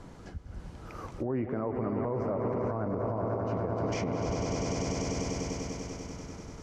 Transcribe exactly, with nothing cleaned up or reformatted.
Or you can open them both up and prime the pump once you get the machine.